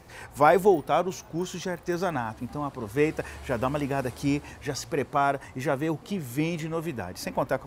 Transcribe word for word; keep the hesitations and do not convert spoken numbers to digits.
Vai voltar os cursos de artesanato, então aproveita, já dá uma ligada aqui, já se prepara e já vê o que vem de novidade. Sem contar com